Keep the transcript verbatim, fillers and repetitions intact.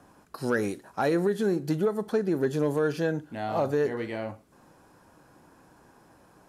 great. I originally... Did you ever play the original version no, of it? Here we go.